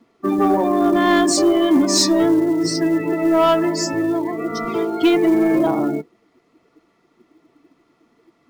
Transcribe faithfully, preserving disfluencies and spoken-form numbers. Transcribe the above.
Born as innocence and glorious light, giving love